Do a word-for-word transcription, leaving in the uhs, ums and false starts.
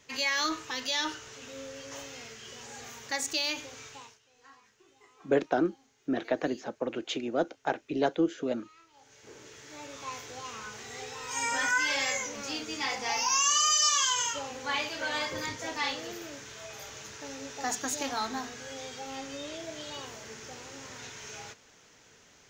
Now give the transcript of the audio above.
आगे आओ, आगे आओ, कस के. Bertan, merkataritza portu txiki bat arpilatu zuen. कस कस के खाओ ना.